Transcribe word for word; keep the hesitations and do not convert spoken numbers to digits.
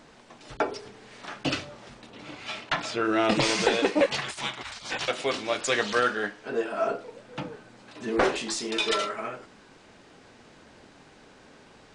Stir around a little bit. I flip them like it's like a burger. Are they hot? Did we actually see if they are hot?